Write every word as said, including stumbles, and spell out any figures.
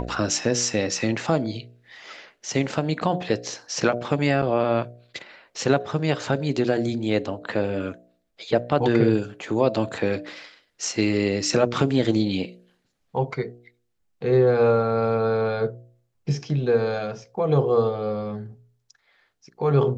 princesse, c'est, c'est une famille. C'est une famille complète. C'est la première, euh, c'est la première famille de la lignée. Donc, euh, il n'y a pas Ok, de, tu vois, donc euh, c'est, c'est la première lignée. ok. Et euh, qu'est-ce qu'ils, euh, c'est quoi leur, euh, c'est quoi leur